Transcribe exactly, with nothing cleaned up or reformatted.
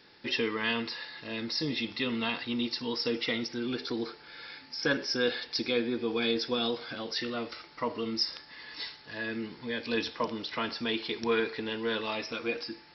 around. Um, as soon as you've done that, you need to also change the little sensor to go the other way as well, else you'll have problems. Um, we had loads of problems trying to make it work, and then realised that we had to